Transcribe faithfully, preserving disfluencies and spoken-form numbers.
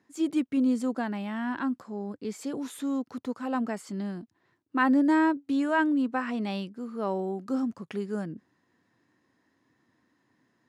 जि D पिनि जौगानाया आंखौ एसे उसु खुथु खालामगासिनो, मानोना बेयो आंनि बाहायनाय गोहोआव गोहोम खोख्लैगोन।